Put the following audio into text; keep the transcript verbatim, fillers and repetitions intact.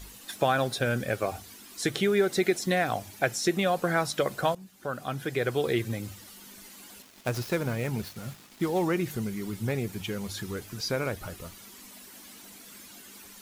final term ever. Secure your tickets now at sydney opera house dot com for an unforgettable evening. As a seven a m listener, you're already familiar with many of the journalists who work for the Saturday paper.